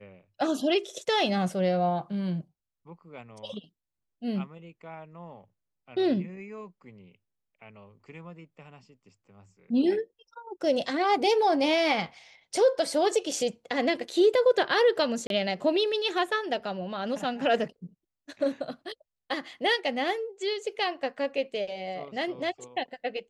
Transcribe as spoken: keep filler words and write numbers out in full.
で、あ、それ聞きたいな、それは。うん。僕があの、ぜひ。うん。アメリカの、あの、ニュうん。ーヨークに、あの、車で行った話って知ってます？ニューヨークに、ああ、でもね、ちょっと正直し、あ、なんか聞いたことあるかもしれない。小耳に挟んだかも。まあ、あのさんからだけど。あ、なんか何十時間かかけて、そう何、何時そうそう。間かかけ